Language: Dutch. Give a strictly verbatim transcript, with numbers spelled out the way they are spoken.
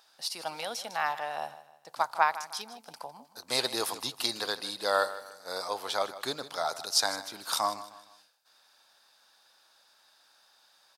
stuur een mailtje naar uh, de kwakwaak at gmail punt com. Het merendeel van die kinderen die daarover uh, over zouden kunnen praten, dat zijn natuurlijk gewoon